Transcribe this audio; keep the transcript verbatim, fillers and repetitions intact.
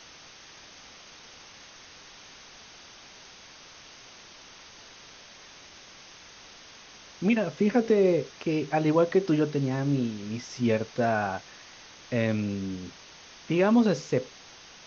Mira, fíjate que al igual que tú, yo tenía mi, mi cierta, em, digamos,